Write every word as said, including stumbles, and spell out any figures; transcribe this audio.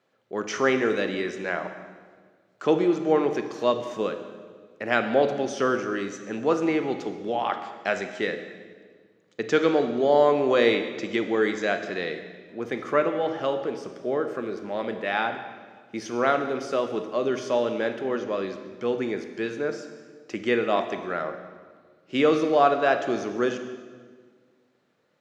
or trainer that he is now. Kobe was born with a club foot and had multiple surgeries and wasn't able to walk as a kid. It took him a long way to get where he's at today. With incredible help and support from his mom and dad, he surrounded himself with other solid mentors while he was building his business to get it off the ground. He owes a lot of that to his original